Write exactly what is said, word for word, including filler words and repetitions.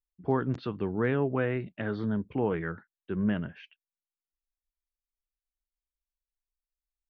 The importance of the railway as an employer diminished.